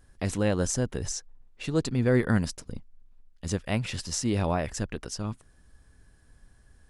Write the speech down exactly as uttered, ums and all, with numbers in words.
As Layla said this, she looked at me very earnestly, as if anxious to see how I accepted this offer.